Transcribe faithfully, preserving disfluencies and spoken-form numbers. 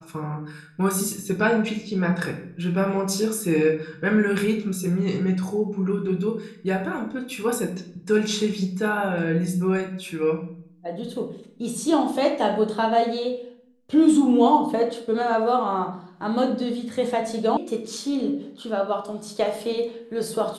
Enfin, moi aussi, c'est c'est pas une ville qui m'attrait. Je vais pas mentir, c'est même le rythme, c'est mi- métro, boulot, dodo. Il y a pas un peu, tu vois, cette Dolce Vita euh, lisboète, tu vois. Pas du tout. Ici, en fait, tu as beau travailler plus ou moins, en fait, tu peux même avoir un, un mode de vie très fatigant. Tu es chill, tu vas boire ton petit café le soir.